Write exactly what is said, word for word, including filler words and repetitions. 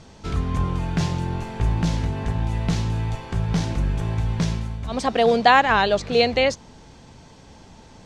Vamos a preguntar a los clientes